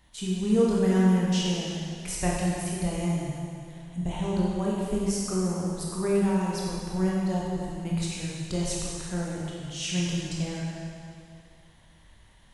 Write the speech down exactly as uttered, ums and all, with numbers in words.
She wheeled around in her chair, expecting to see Diana, and beheld a white-faced girl whose great eyes were brimmed up with a mixture of desperate courage and shrinking terror.